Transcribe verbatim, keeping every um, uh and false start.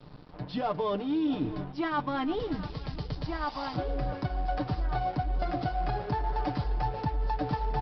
جوانی جوانی جوانی